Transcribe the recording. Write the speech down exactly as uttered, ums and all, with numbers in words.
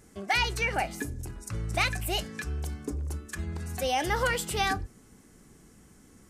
and ride your horse. That's it. Stay on the horse trail.